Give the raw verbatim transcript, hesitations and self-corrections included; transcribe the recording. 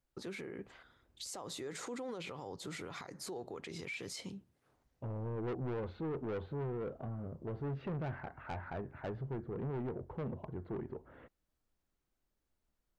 就是小学初中的时候就是还做过这些事情。呃，我我是我是呃我是现在还还还还是会做，因为有空的话就做一做。